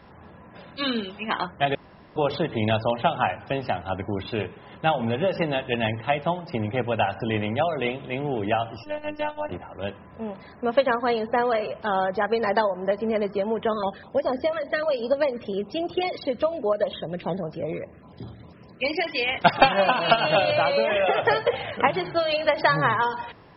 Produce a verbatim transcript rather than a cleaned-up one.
嗯，你好。那个通过视频呢，从上海分享他的故事。那我们的热线呢仍然开通，请您可以拨打四零零幺二零零五五幺，一起来参加话题讨论。嗯，那么非常欢迎三位呃嘉宾来到我们的今天的节目中哦。我想先问三位一个问题：今天是中国的什么传统节日？元宵节。答对了。还是苏云在上海啊。